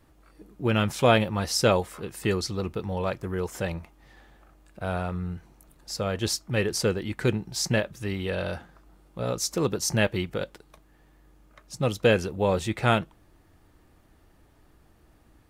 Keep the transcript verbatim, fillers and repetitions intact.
when I'm flying it myself, it feels a little bit more like the real thing. Um, so I just made it so that you couldn't snap the, uh, well, it's still a bit snappy, but it's not as bad as it was. You can't